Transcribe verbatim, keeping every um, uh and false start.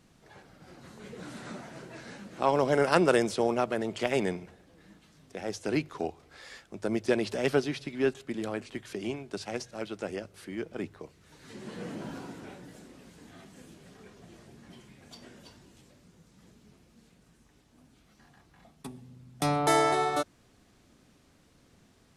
Auch noch einen anderen Sohn habe, einen kleinen, der heißt Rico. Und damit er nicht eifersüchtig wird, spiele ich heute ein Stück für ihn. Das heißt also daher für Rico.